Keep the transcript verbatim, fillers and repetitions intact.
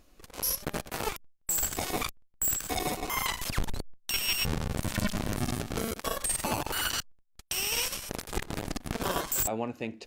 I want to thank